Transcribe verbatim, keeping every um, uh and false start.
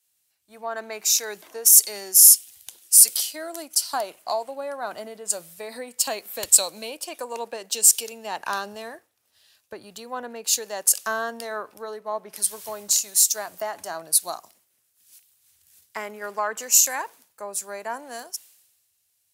You want to make sure this is securely tight all the way around, and it is a very tight fit, so it may take a little bit just getting that on there, but you do want to make sure that's on there really well because we're going to strap that down as well. And your larger strap goes right on this.